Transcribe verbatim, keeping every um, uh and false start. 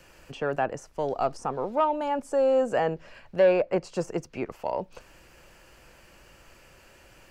Sure, that is full of summer romances, and they it's just it's beautiful.